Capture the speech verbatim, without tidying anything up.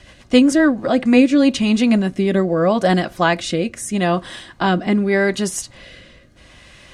things are like majorly changing in the theater world and at Flag Shakes, you know, um, and we're just